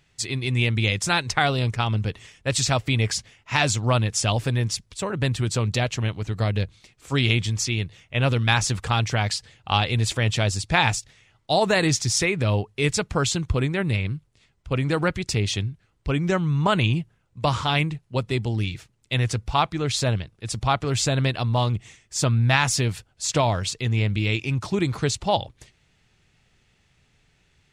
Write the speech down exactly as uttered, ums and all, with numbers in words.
in, in the N B A. It's not entirely uncommon, but that's just how Phoenix has run itself, and it's sort of been to its own detriment with regard to free agency and, and other massive contracts uh, in its franchise's past. All that is to say, though, it's a person putting their name, putting their reputation, putting their money behind what they believe. And it's a popular sentiment. It's a popular sentiment among some massive stars in the N B A, including Chris Paul.